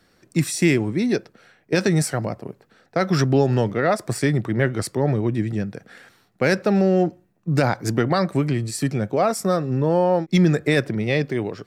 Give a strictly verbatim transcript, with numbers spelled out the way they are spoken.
и все его видят, это не срабатывает. Так уже было много раз. Последний пример «Газпрома» и его дивиденды. Поэтому, да, Сбербанк выглядит действительно классно, но именно это меня и тревожит.